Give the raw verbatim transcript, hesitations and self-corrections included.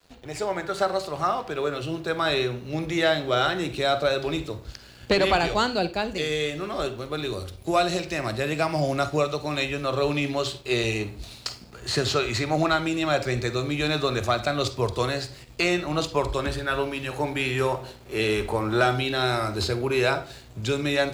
En ese momento se ha rastrojado, pero bueno, eso es un tema de un día en Guadaña y queda otra vez bonito. ¿Pero limpio. ¿Para cuándo, alcalde? Eh, no, no, pues, digo, ¿cuál es el tema? Ya llegamos a un acuerdo con ellos, nos reunimos, eh, se, so, hicimos una mínima de treinta y dos millones donde faltan los portones, en unos portones en aluminio con vidrio, eh, con lámina de seguridad. Dios mediante